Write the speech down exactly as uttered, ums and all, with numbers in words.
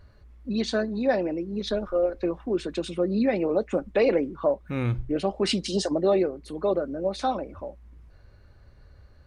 医生医院里面的医生和这个护士，就是说医院有了准备了以后，嗯，比如说呼吸机什么都有足够的能够上了以后，